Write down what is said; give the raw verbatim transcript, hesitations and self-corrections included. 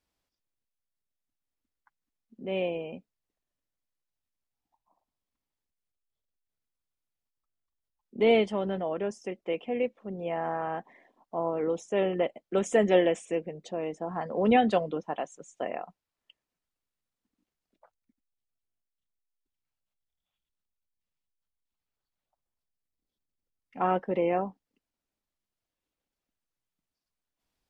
네. 네, 저는 어렸을 때 캘리포니아, 어, 로셀레, 로스앤젤레스 근처에서 한 오 년 정도 살았었어요. 아, 그래요?